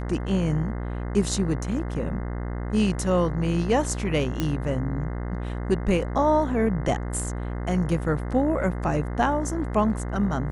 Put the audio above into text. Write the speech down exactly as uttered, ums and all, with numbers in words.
the inn if she would take him. He told me yesterday even would pay all her debts and give her four or five thousand francs a month.